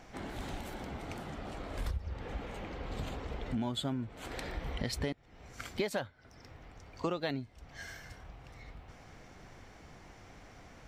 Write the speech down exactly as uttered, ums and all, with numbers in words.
मौसम यस्तै के छ कुरोकानी